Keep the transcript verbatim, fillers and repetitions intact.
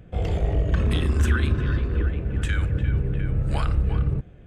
In three,